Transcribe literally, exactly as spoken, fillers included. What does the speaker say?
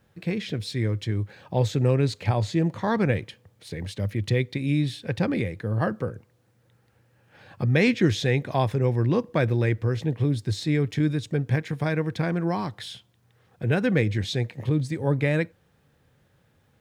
of C O two, also known as calcium carbonate, same stuff you take to ease a tummy ache or heartburn. A major sink, often overlooked by the layperson, includes the C O two that's been petrified over time in rocks. Another major sink includes the organic